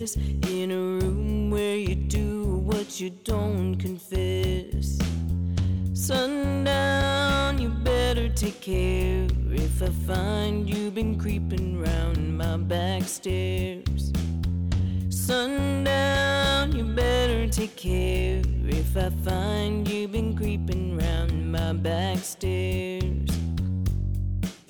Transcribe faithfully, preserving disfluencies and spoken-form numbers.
in a room where you do what you don't confess. Sundown, you better take care if I find you've been creeping round my back stairs. Sundown, you better take care if I find you've been creeping round my back stairs.